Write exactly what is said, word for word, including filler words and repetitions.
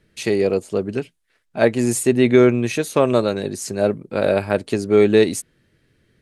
şey yaratılabilir. Herkes istediği görünüşe sonradan erisin. Her, e, herkes böyle